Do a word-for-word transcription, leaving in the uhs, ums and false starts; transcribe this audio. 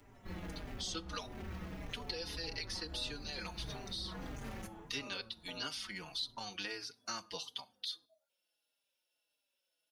Ce plan, tout à fait exceptionnel en France, dénote une influence anglaise importante.